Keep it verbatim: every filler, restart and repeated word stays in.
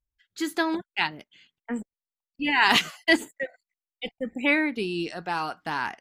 Just don't look at it. And yeah. It's a parody about that.